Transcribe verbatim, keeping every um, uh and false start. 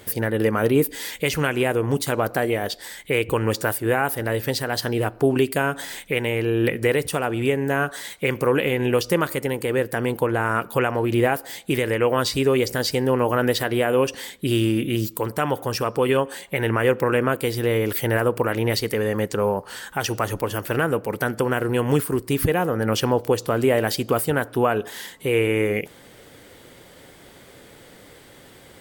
Finales de Madrid. Es un aliado en muchas batallas eh, con nuestra ciudad, en la defensa de la sanidad pública, en el derecho a la vivienda, en, en los temas que tienen que ver también con la, con la movilidad, y desde luego han sido y están siendo unos grandes aliados, y, y contamos con su apoyo en el mayor problema, que es el, el generado por la línea siete B de metro a su paso por San Fernando. Por tanto, una reunión muy fructífera donde nos hemos puesto al día de la situación actual eh,